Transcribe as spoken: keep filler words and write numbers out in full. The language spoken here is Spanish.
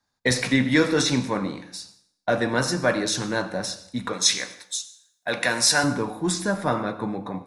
Escribió dos sinfonías, además de varias sonatas y conciertos, alcanzando justa fama como compositor.